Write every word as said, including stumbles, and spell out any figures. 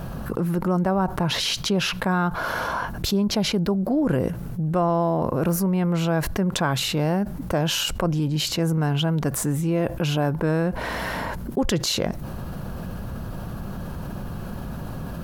wyglądała ta ścieżka pięcia się do góry, bo rozumiem, że w tym czasie też podjęliście z mężem decyzję, żeby uczyć się.